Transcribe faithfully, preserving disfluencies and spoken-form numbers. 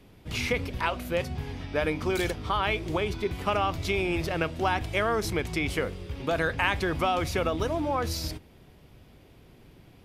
chic outfit that included high-waisted cutoff jeans and a black Aerosmith t-shirt. But her actor beau showed a little more